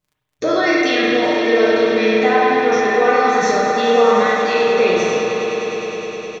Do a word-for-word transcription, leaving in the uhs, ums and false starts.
Todo el tiempo lo atormentaban los recuerdos de su antiguo amante Daisy.